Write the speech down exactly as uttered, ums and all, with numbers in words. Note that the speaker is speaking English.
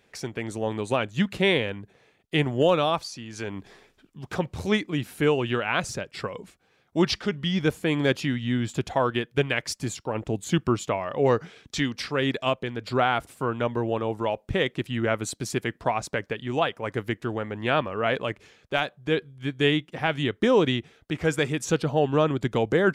and things along those lines. You can, in one offseason, completely fill your asset trove, which could be the thing that you use to target the next disgruntled superstar or to trade up in the draft for a number one overall pick if you have a specific prospect that you like, like a Victor Wembanyama, right? Like that, they have the ability, because they hit such a home run with the Gobert